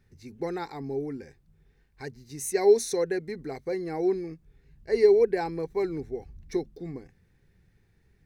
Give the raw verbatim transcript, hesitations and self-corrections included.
dzigbɔna amewo le. Hadzidzi siawo sɔ ɖe Biblia ƒe nyawo nu eye woɖe ame ƒe luʋɔ tso ku me.